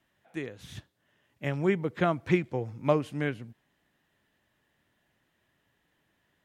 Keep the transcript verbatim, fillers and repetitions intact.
this, and we become people most miserable.